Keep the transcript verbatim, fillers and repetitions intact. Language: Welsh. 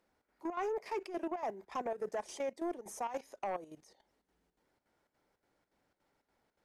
Gwaen Caegirwen pan oedd y darlledwr yn saith oed.